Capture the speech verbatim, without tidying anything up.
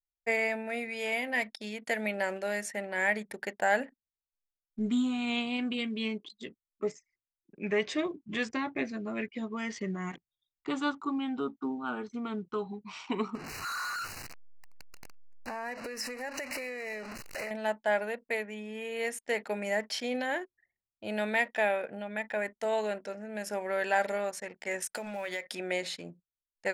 Eh, muy bien, aquí terminando de cenar, ¿y tú qué tal? Bien, bien, bien. Yo- pues, de hecho, yo estaba pensando a ver qué hago de cenar. ¿Qué estás comiendo tú? A ver si me antojo. Ay, pues fíjate que en la tarde pedí este comida china y no me aca- no me acabé todo, entonces me sobró el arroz, el que es como yakimeshi. ¿Te